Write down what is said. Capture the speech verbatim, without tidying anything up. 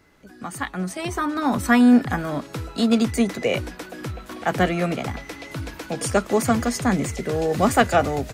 まあ、さあの声優さんのサイン、あのいいねリツイートで当たるよみたいな企画を参加したんですけど、まさかの